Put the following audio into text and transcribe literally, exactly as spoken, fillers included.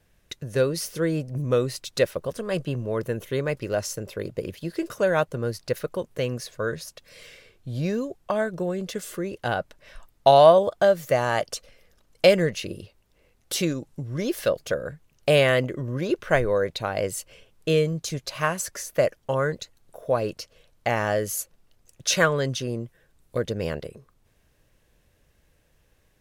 those three most difficult, it might be more than three, it might be less than three, but if you can clear out the most difficult things first, you are going to free up all of that energy to refilter and reprioritize into tasks that aren't quite as challenging or demanding.